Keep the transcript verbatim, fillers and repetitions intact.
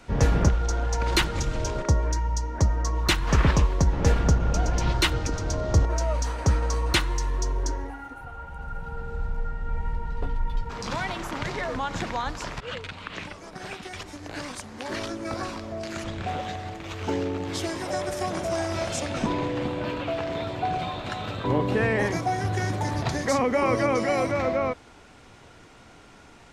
Okay. Go, go, go, go, go, go.